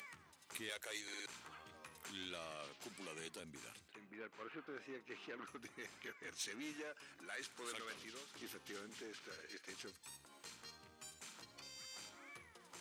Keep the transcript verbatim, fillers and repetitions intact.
que ha caído la cúpula de ETA en Vidar. En Vidar, por eso te decía que algo tiene que ver. Sevilla, la Expo del noventa y dos, y efectivamente este, este hecho